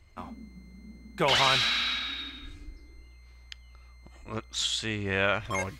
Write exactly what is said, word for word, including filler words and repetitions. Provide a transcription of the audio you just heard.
Gohan. Let's see, yeah, how